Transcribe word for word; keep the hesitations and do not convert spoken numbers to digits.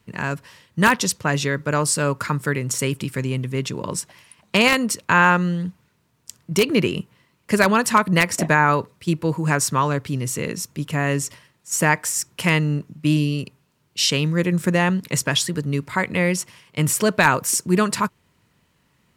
of not just pleasure, but also comfort and safety for the individuals and um, dignity. Because I want to talk next about people who have smaller penises, because sex can be shame-ridden for them, especially with new partners and slip-outs. We don't talk